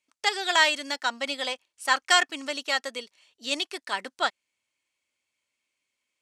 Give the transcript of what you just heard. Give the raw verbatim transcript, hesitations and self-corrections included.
കുത്തകകളായിരുന്ന കമ്പനികളെ സർക്കാർ പിൻവലിക്കാത്തതിൽ എനിക്ക് കടുപ്പായി.